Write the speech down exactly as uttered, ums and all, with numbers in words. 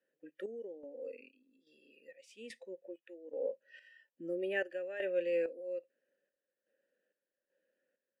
культуру, и российскую культуру, но меня отговаривали от